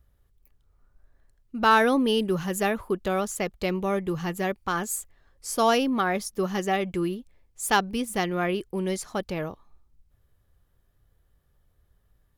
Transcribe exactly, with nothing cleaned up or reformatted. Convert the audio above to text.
বাৰ মে' দুহাজাৰ সোতৰ ছেপ্টেম্বৰ দুহাজাৰ পাঁচ ছয় মাৰ্চ দুহাজাৰ দুই ছাব্বিছ জানুৱাৰী ঊনৈছ শ তেৰ